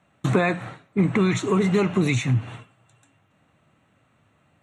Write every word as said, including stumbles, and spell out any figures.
back into its original position.